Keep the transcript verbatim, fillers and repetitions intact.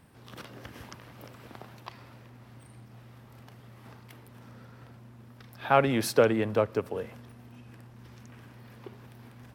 How do you study inductively?